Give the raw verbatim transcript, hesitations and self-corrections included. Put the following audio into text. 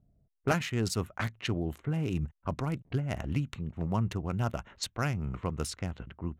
Flashes of actual flame, a bright glare leaping from one to another, sprang from the scattered group.